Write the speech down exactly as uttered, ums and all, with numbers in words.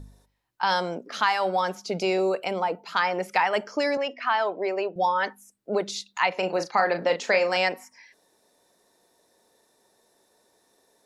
um, Kyle wants to do in like Pie in the Sky. Like clearly Kyle really wants, which I think was part of the Trey Lance